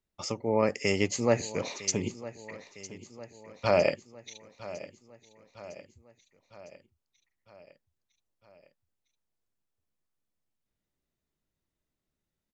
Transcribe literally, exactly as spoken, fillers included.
あそこはえげつないですよ、本当に。はい。はい。はい。はい。はい。はい。